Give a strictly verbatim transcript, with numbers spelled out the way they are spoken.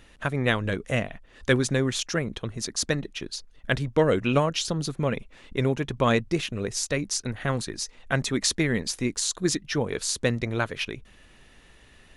Having now no heir, there was no restraint on his expenditures, and he borrowed large sums of money in order to buy additional estates and houses and to experience the exquisite joy of spending lavishly.